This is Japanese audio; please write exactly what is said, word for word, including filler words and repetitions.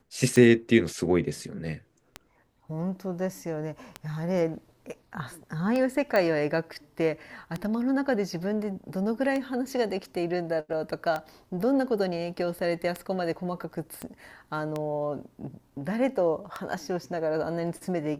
姿勢っていうのすごいですよね。本当ですよね。あれ、えあ、ああいう世界を描くって頭の中で自分でどのぐらい話ができているんだろうとか、どんなことに影響されてあそこまで細かくつあの誰と話をしながらあんなに詰めて